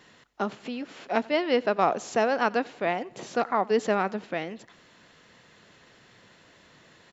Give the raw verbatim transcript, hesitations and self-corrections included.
a few f- I've been with about seven other friends. So out of these seven other friends,